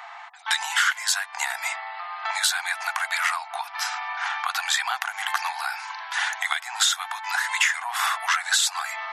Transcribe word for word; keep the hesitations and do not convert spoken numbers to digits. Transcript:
Дни шли за днями. Незаметно пробежал год. Потом зима промелькнула. И в один из свободных вечеров, уже весной,